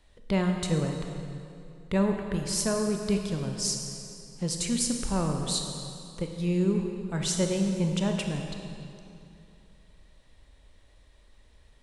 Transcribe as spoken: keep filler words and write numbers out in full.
Down to it. Don't be so ridiculous as to suppose that you are sitting in judgment.